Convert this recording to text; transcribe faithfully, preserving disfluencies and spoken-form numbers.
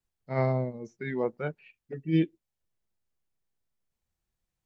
हाँ सही बात है क्योंकि